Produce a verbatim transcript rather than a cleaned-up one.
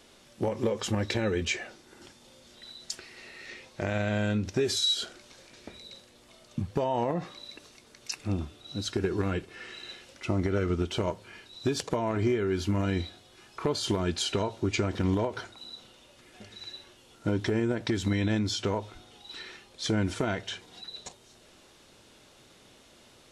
what locks my carriage. And this bar, oh, let's get it right, try and get over the top. This bar here is my cross slide stop, which I can lock. Okay, that gives me an end stop. So in fact,